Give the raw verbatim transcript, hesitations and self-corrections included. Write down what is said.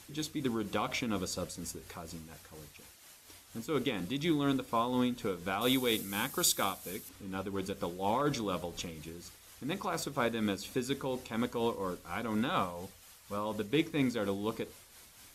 could just be the reduction of a substance that's causing that color change. And so again, did you learn the following to evaluate macroscopic, in other words, at the large level changes, and then classify them as physical, chemical, or I don't know? Well, the big things are to look at